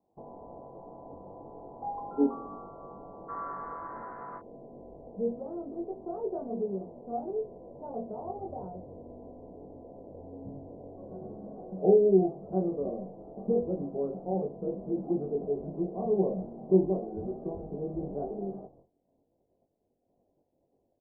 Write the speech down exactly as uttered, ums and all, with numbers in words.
This round is a prize on the wheel. Charlie, tell us all about it. Oh, Canada! Get ready for an all-expense-paid winter vacation to Ottawa, the lovely and historic Canadian capital.